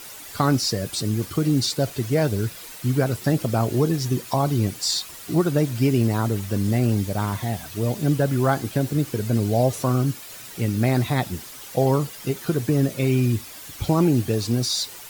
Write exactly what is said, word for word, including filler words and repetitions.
concepts and you're putting stuff together, you've got to think about what is the audience, what are they getting out of the name that I have? Well, M W Wright and Company could have been a law firm in Manhattan, or it could have been a plumbing business